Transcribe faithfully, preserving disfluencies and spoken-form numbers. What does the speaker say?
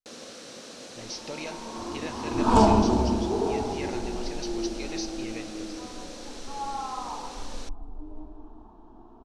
La historia quiere hacer demasiadas cosas y encierra demasiadas cuestiones y eventos.